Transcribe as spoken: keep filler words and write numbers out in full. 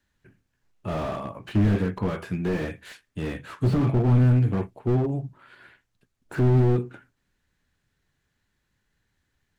어, 빌려야 될 것 같은데, 예, 우선 그거는 그렇고, 그,